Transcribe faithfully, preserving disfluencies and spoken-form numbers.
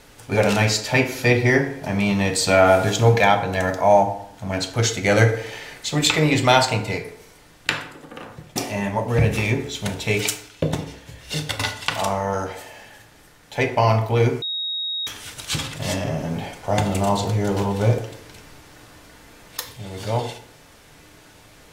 We got a nice tight fit here. I mean, it's uh, there's no gap in there at all when it's pushed together. So we're just going to use masking tape. And what we're going to do is we're going to take our Titebond glue and prime the nozzle here a little bit. There we go.